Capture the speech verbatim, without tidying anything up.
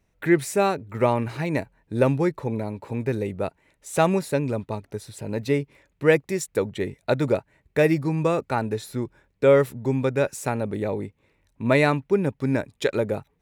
ꯀ꯭ꯔꯤꯞꯁꯥ ground ꯍꯥꯏꯅ ꯂꯝꯕꯣꯏ ꯈꯣꯡꯅꯥꯡꯈꯣꯡꯗ ꯂꯩꯕ ꯁꯥꯃꯨꯁꯪ ꯂꯝꯄꯥꯛꯇꯁꯨ ꯁꯥꯟꯅꯖꯩ ꯄ꯭ꯔꯦꯛꯇꯤꯁ ꯇꯧꯖꯩ ꯑꯗꯨꯒ ꯀꯔꯤꯒꯨꯝꯕ ꯀꯥꯟꯗꯁꯨ ꯇꯔꯐꯒꯨꯝꯕꯗ ꯁꯥꯟꯅꯕ ꯌꯥꯎꯏ ꯃꯌꯥꯝ ꯄꯨꯟꯅ ꯄꯨꯟꯅ ꯆꯠꯂꯒ